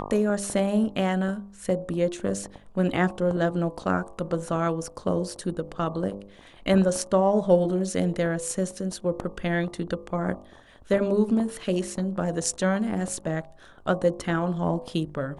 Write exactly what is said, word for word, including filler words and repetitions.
they are saying, Anna, said Beatrice, when after eleven o'clock the bazaar was closed to the public, and the stall holders and their assistants were preparing to depart, their movements hastened by the stern aspect of the town hall keeper.